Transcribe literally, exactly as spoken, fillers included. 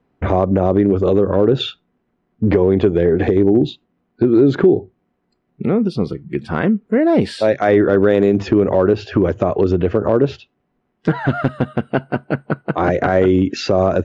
hobnobbing with other artists, going to their tables. It, it was cool. No, this sounds like a good time. Very nice. I, I, I ran into an artist who I thought was a different artist. I, I saw a